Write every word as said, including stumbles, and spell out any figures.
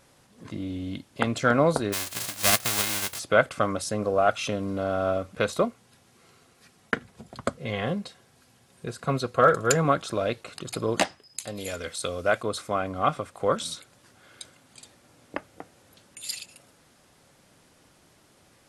The internals is exactly what you expect from a single action uh, pistol, and this comes apart very much like just about any other. So that goes flying off, of course.